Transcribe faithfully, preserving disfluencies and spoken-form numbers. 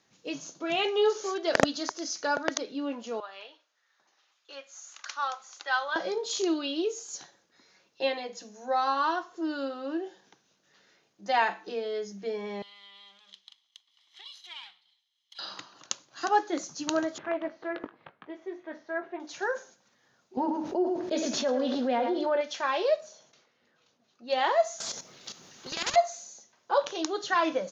It's brand new food that we just discovered that you enjoy. It's called Stella and Chewy's, and it's raw food that is been... How about this? Do you want to try the surf? This is the surf and turf. Ooh, ooh, is it still wiggy waggy? You want to try it? Yes? Yes? Okay, we'll try this.